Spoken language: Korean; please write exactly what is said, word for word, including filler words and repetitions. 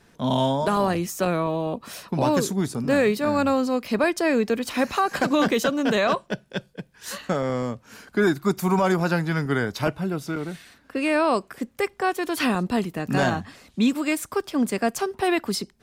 어. 나와 있어요. 그럼 맞게 어, 쓰고 있었네. 네, 이정현 네. 아나운서 개발자의 의도를 잘 파악하고 계셨는데요. 어, 그래, 그 두루마리 화장지는 그래 잘 팔렸어요, 그래? 그게요, 그때까지도 잘 안 팔리다가 네. 미국의 스콧 형제가 천팔백구십